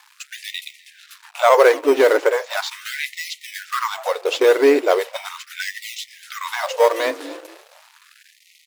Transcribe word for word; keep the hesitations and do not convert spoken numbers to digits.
La obra incluye referencias a British, el faro de Puerto Sherry, la Virgen de los Peregrinos, el faro de Osborne,